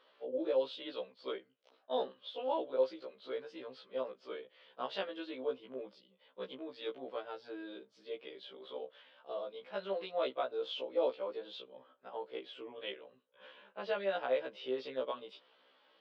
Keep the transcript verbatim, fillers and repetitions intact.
无聊是一种罪。嗯，说话无聊是一种罪，那是一种什么样的罪？然后下面就是一个问题募集，问题募集的部分，它是直接给出说，呃，你看中另外一半的首要条件是什么？然后可以输入内容。那下面还很贴心的帮你